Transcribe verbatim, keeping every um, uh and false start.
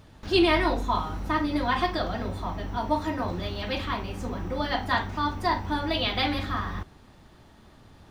ทีนี้หนูขอทราบนิดนึงว่าถ้าเกิดว่าหนูขอแบบเอาพวกขนมอะไรเงี้ยไปถ่ายในสวนด้วยแบบจัดพร็อพจัดเพิ่มอะไรเงี้ยได้ไหมคะ